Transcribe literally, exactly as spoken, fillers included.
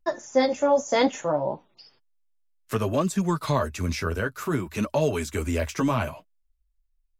Central Central. For the ones who work hard to ensure their crew can always go the extra mile.